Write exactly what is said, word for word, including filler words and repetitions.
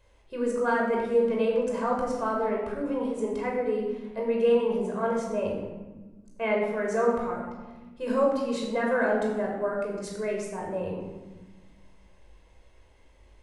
He was glad that he had been able to help his father in proving his integrity and regaining his honest name. And, for his own part, he hoped he should never undo that work and disgrace that name.